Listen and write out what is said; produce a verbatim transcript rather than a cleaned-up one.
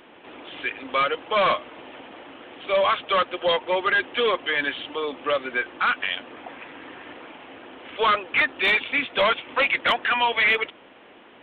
sitting by the bar. So I start to walk over there to her, being a smooth brother that I am. Before I can get there, she starts freaking. Don't come over here with